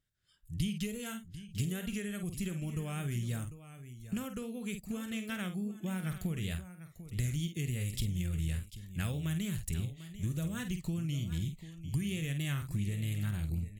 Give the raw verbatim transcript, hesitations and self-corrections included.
Ndigerea nginya ndigerera gutire mundu wa wiya no ndugugikua ne ngaragu waga kuria nderi iria ikimioria na uma ni ati thutha wa thiko nini ngui iria ni yakuire ne ngaragu